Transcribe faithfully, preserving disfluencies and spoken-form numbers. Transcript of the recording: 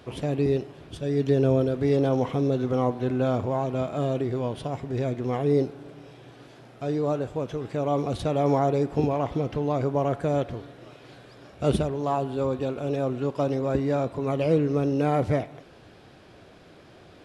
المرسلين سيدنا ونبينا محمد بن عبد الله وعلى آله وصحبه أجمعين. أيها الإخوة الكرام، السلام عليكم ورحمة الله وبركاته. أسأل الله عز وجل أن يرزقني وإياكم العلم النافع